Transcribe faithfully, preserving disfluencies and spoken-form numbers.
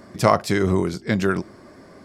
talked to who was injured